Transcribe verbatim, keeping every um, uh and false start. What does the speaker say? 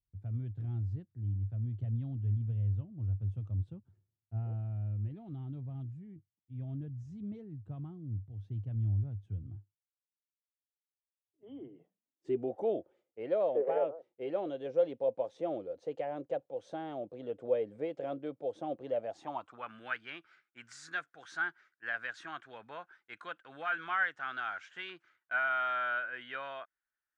fameux transit, les, les fameux camions de livraison, moi j'appelle ça comme ça. Euh, mais là, on en a vendu, et on a dix mille commandes pour ces camions-là actuellement. Mmh. C'est beaucoup. Et là, on parle, et là, on a déjà les proportions. Là. Tu sais, quarante-quatre pour cent ont pris le toit élevé, trente-deux pour cent ont pris la version à toit moyen et dix-neuf pour cent la version à toit bas. Écoute, Walmart en a acheté. Euh, il y a